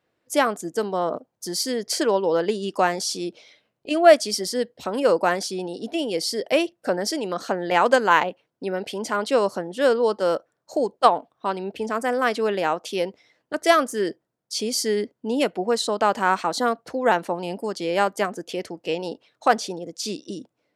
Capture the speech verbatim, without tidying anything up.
这样子这么只是赤裸裸的利益关系，因为即使是朋友关系，你一定也是诶可能是你们很聊得来，你们平常就有很热络的互动，好，你们平常在 LINE 就会聊天，那这样子其实你也不会收到他好像突然逢年过节要这样子贴图给你唤起你的记忆。